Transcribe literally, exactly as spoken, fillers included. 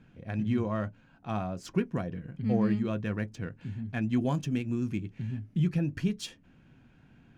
and mm-hmm. you are a scriptwriter mm-hmm. or you are a director mm-hmm. and you want to make movie, mm-hmm. you can pitch